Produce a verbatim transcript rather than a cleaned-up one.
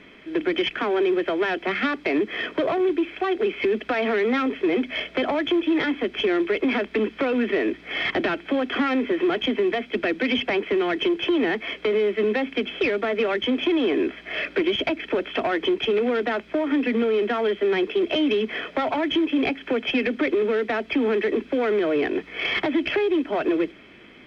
The British colony was allowed to happen will only be slightly soothed by her announcement that Argentine assets here in Britain have been frozen. About four times as much is invested by British banks in Argentina than is invested here by the Argentinians. British exports to Argentina were about four hundred million dollars in nineteen eighty, while Argentine exports here to Britain were about two hundred four million dollars. As a trading partner with